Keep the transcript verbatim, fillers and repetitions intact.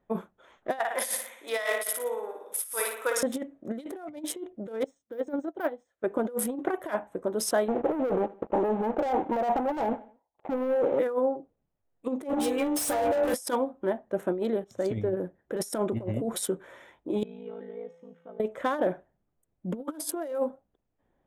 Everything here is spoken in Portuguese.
É, e aí, tipo, foi coisa de literalmente dois, dois anos atrás. Foi quando eu vim pra cá, foi quando eu saí do Brasil, foi quando eu vim pra morar com a minha mãe. Que eu entendi, sair da pressão, né, da família, sair Sim. da pressão do uhum. concurso. E olhei assim e falei, cara, burra sou eu.